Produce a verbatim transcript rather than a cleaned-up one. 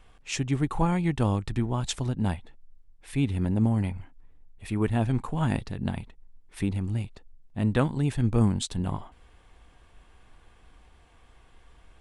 Should you require your dog to be watchful at night, feed him in the morning. If you would have him quiet at night, feed him late, and don't leave him bones to gnaw.